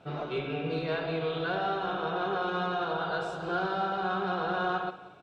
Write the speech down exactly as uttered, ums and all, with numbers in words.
إن هي إلا أسماء